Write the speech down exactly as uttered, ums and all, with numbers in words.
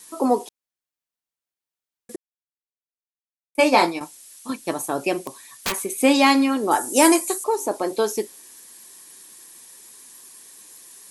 Como seis años. ¡Ay, que ha pasado tiempo! Hace seis años no habían estas cosas, pues entonces